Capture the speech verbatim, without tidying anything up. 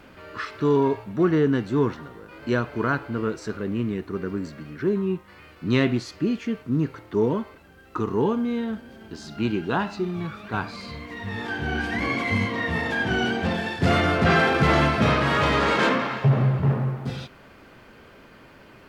что более надежного и аккуратного сохранения трудовых сбережений не обеспечит никто, кроме сберегательных касс.